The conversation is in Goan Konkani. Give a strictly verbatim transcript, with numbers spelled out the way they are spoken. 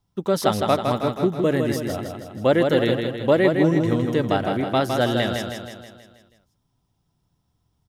तुका सांगपाक म्हाका खूब बरें दिसता, बरे तरेन, बरे गूण घेवन तें बारावी पास जाल्लें आसा.